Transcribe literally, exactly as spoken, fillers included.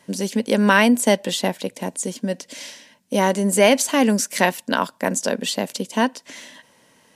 sich mit ihrem Mindset beschäftigt hat, sich mit ja den Selbstheilungskräften auch ganz doll beschäftigt hat.